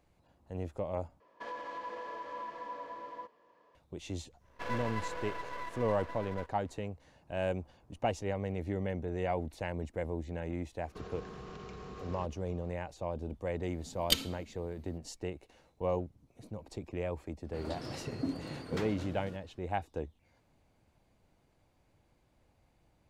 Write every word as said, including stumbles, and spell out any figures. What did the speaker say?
and you've got a which is non-stick fluoropolymer coating, um, which basically, I mean, if you remember the old sandwich brevels, you know, you used to have to put margarine on the outside of the bread either side to make sure it didn't stick. Well, it's not particularly healthy to do that. But these you don't actually have to.